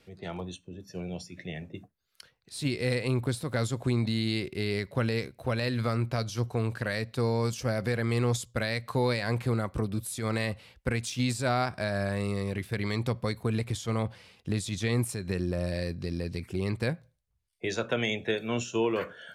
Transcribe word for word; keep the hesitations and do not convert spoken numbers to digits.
mettiamo a disposizione dei nostri clienti. Sì, e in questo caso quindi eh, qual è, qual è il vantaggio concreto? Cioè avere meno spreco e anche una produzione precisa eh, in riferimento a poi quelle che sono le esigenze del, del, del cliente? Esattamente, non solo,